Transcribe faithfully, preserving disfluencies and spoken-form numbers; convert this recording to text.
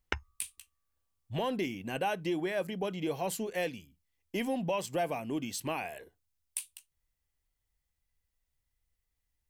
Monday na that day where everybody dey hustle early, even bus driver no dey smile.